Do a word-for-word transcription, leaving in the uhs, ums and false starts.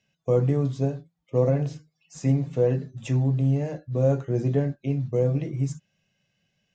Producer Lawrence Sinfeld Junior Berg resided in Beverly Hills.